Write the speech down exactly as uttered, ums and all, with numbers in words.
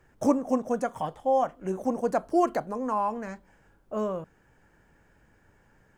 คุณคุณควรจะขอโทษหรือคุณควรจะพูดกับน้องๆนะเออ